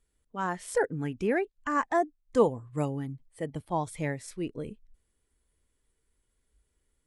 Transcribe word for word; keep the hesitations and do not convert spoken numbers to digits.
"Why, certainly, dearie. I adore rowing," said the false hare sweetly.